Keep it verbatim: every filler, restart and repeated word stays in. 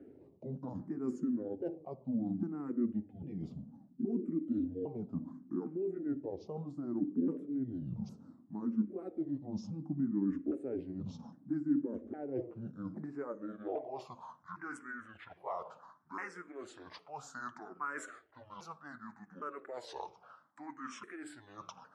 com carteira assinada, atuando na área do turismo. Outro termômetro é a movimentação nos aeroportos mineiros. Mais de quatro vírgula cinco milhões de passageiros desembarcaram aqui entre janeiro e agosto de dois mil e vinte e quatro, dez vírgula sete por cento a mais que o mesmo período do ano passado. Todo esse crescimento